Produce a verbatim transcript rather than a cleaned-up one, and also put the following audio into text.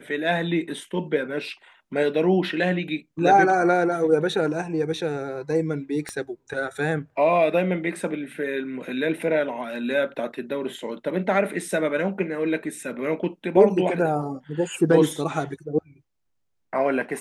في الاهلي ستوب يا باشا. ما يقدروش الاهلي يجي لا لبيب. لا لا لا ويا باشا الاهلي يا باشا دايما بيكسب وبتاع فاهم. اه دايما بيكسب الف... الم- اللي هي الفرق الع- اللي هي بتاعت الدوري السعودي. طب انت عارف ايه السبب؟ انا ممكن اقول لك ايه السبب. انا كنت قول لي برضو كده، واحد. ما جاش في بالي بص الصراحه قبل كده، قول لي. اقول لك